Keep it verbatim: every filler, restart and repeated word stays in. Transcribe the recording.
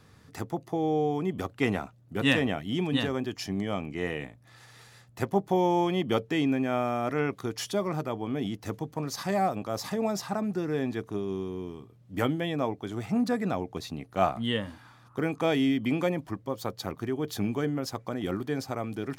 대포폰이 몇 개냐, 몇 예. 대냐 이 문제가 예. 이제 중요한 게 대포폰이 몇 대 있느냐를 그 추적을 하다 보면 이 대포폰을 사야, 그러니까 사용한 사람들의 이제 그 면면이 나올 것이고 행적이 나올 것이니까. 예. 그러니까 이 민간인 불법 사찰 그리고 증거인멸 사건에 연루된 사람들을